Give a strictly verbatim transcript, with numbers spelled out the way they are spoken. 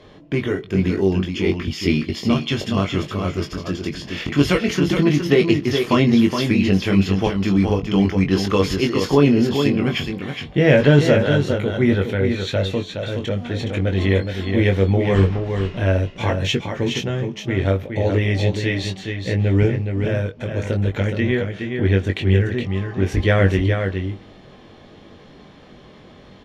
bigger than the old J P C. It's not just a matter of causal statistics. To a certain extent, the committee today is finding its feet in terms of what do we, what don't we discuss. It's going in an interesting direction. Yeah, it is. Yeah, it is. Uh, we had a very successful uh, Joint Policing Committee here. We have a more uh, partnership approach now. We have all the agencies in the room uh, within the county here. We have the community, we have the Gardaí.